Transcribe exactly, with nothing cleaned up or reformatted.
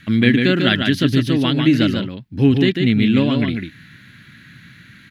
आंबेडकर राज्यसभेचो वांगडी जालो, भोवतेक नेमिल्लो वांगडी.